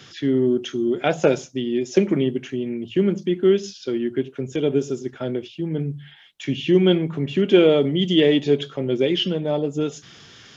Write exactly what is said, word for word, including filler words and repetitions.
to, to assess the synchrony between human speakers. So you could consider this as a kind of human to human computer mediated conversation analysis.